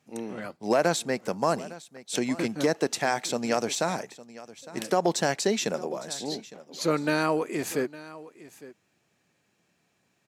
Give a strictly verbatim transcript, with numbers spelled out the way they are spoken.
Mm. Yeah. Let us make the money so you can get the tax on the other side. It's double taxation otherwise. Mm. So now if it